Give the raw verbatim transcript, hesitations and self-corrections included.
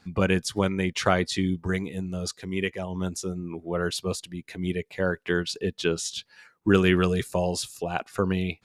but it's when they try to bring in those comedic elements and what are supposed to be comedic characters, it just really, really falls flat for me.